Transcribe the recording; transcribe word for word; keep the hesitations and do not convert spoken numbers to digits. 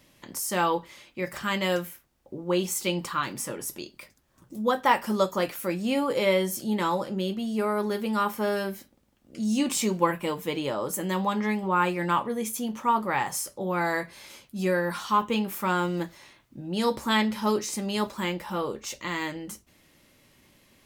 And so you're kind of wasting time, so to speak. What that could look like for you is, you know, maybe you're living off of YouTube workout videos and then wondering why you're not really seeing progress, or you're hopping from meal plan coach to meal plan coach and